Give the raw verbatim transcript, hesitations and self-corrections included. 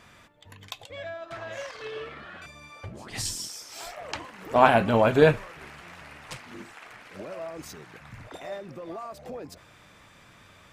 Yes! I had no idea. Well answered. And the last point.